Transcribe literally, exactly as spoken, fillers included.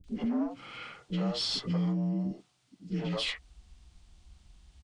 dass ähm, ich